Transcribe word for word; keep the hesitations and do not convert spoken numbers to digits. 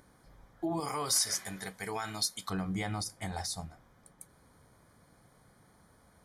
Hubo roces entre peruanos y colombianos en la zona.